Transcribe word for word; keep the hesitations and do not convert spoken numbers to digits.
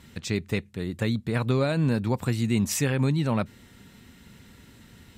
Recep Tayyip Erdogan doit présider une cérémonie dans la